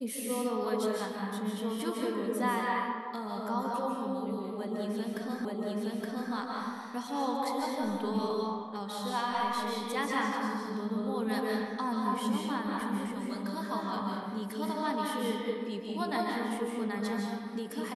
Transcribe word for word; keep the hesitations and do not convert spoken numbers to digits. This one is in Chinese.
你说的我也是感同身受，就比如在呃高中我们有文理分科，文理分科嘛，然后其实很多老师啊还是家长可能很多都默认啊女生嘛，女生就选文科好了，理科的话你是比不过男生，学不过男生，理科还